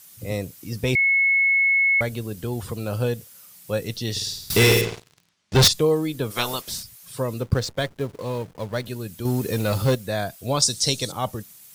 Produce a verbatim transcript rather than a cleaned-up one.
and he's basically a regular dude from the hood, but it just it the story develops from the perspective of a regular dude in the hood that wants to take an oppor-